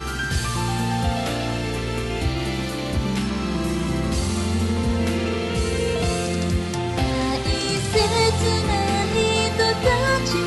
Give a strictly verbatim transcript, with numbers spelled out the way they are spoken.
大切な人たち